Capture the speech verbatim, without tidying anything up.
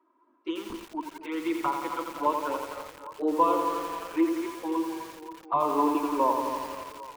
Teams would carry bucket of water over greasy poles or rolling logs.